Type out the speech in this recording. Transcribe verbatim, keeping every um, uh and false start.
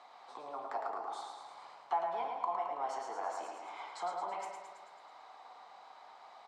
y nunca crudos. También come nueces de Brasil. Son un ex